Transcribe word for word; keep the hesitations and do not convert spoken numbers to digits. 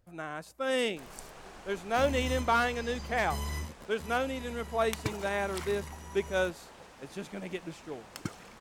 nice things. There's no need in buying a new couch. There's no need in replacing that or this because it's just going to get destroyed.